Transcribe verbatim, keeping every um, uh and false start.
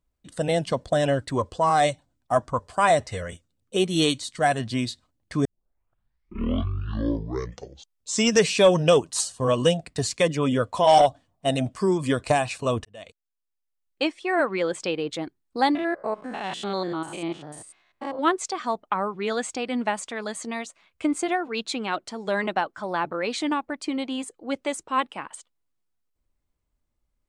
financial planner to apply our proprietary eighty-eight strategies to your rentals. See the show notes for a link to schedule your call and improve your cash flow today. If you're a real estate agent, lender, or professional in Los Angeles that wants to help our real estate investor listeners, consider reaching out to learn about collaboration opportunities with this podcast.